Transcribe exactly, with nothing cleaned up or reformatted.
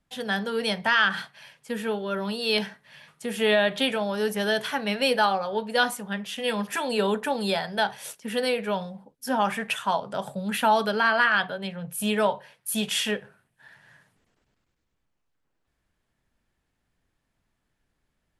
是难度有点大，就是我容易，就是这种我就觉得太没味道了。我比较喜欢吃那种重油重盐的，就是那种最好是炒的、红烧的、辣辣的那种鸡肉、鸡翅。